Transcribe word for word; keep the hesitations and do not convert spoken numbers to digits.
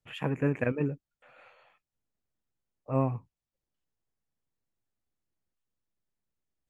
مفيش حاجة تانية تعملها. اه.